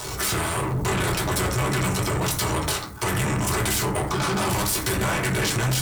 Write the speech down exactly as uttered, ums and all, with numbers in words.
Были откуда-то, потому что вот по ним вроде все ок, а вот спина не дожмешь.